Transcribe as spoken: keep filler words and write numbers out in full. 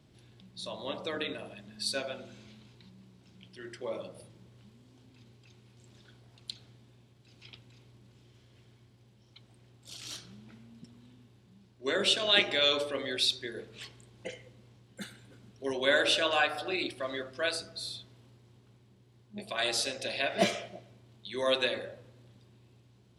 Psalm one thirty-nine, seven through twelve. Where shall I go from your spirit? Or where shall I flee from your presence? If I ascend to heaven, you are there.